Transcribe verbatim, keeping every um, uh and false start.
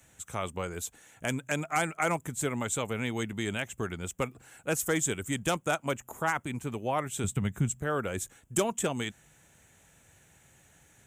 is caused by this. And and I, I don't consider myself in any way to be an expert in this, but let's face it, if you dump that much crap into the water system in Coos Paradise, don't tell me